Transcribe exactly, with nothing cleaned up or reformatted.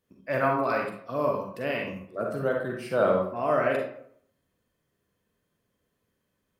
And I'm like, "Oh, dang. Let the record show." Alright.